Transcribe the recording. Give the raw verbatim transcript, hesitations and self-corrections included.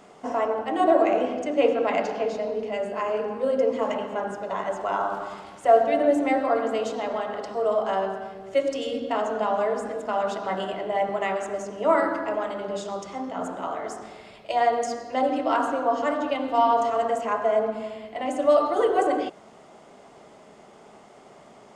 Find another way to pay for my education because I really didn't have any funds for that as well. So through the Miss America organization, I won a total of fifty thousand dollars in scholarship money, and then when I was Miss New York, I won an additional ten thousand dollars. And many people asked me, well, how did you get involved? How did this happen? And I said, well, it really wasn't